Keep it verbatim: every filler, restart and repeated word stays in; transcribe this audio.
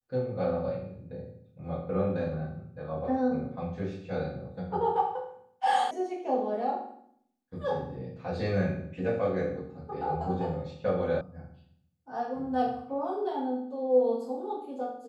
가끔 가다가 있는데 정말 그런 데는 내가 봤을 응. 때는 방출시켜야 된다고 생각한다. 시켜버려? 그치, 이제 다시는 피자 가게를 못하게 영구제명 시켜버려야 생각해. 아, 근데 그런 데는 또 전문 피자집